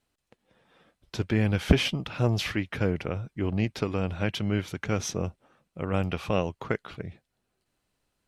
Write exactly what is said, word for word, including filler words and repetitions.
To be an efficient hands-free coder, you'll need to learn how to move the cursor around a file quickly.